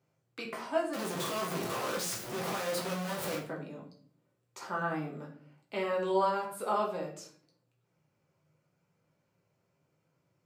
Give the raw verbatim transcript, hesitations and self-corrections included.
Because it is a twelve-week course, it requires one more thing from you. Time. And lots of it.